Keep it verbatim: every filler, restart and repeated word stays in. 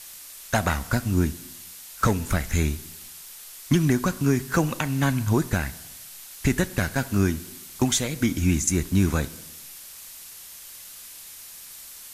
Ta bảo các ngươi, không phải thế. Nhưng nếu các ngươi không ăn năn hối cải, thì tất cả các ngươi cũng sẽ bị hủy diệt như vậy.